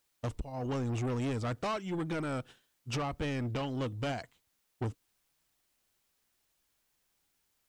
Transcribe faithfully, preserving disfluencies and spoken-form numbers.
of Paul Williams really is. I thought you were going to drop in Don't Look Back.